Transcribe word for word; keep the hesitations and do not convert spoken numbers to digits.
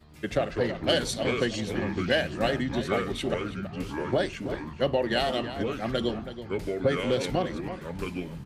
They try to pay him less. I don't think he's going to do that, right? He's just like, well, sure, I just play. I bought a guy, and I'm, I'm not going to play for less money.